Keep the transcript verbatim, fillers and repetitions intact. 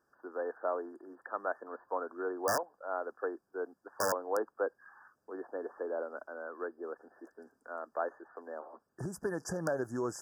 the V F L, he, he's come back and responded really well uh, the, pre, the the following week, but we just need to see that on a, on a regular, consistent uh, basis from now on. He's been a teammate of yours